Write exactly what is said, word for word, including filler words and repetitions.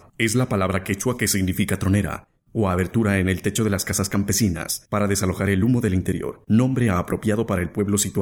es la palabra quechua que significa tronera o abertura en el techo de las casas campesinas para desalojar el humo del interior, nombre apropiado para el pueblo situado